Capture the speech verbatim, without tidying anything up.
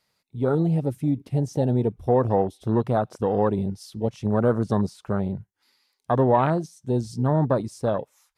You only have a few ten centimeter portholes to look out to the audience watching whatever's on the screen. Otherwise, there's no one but yourself.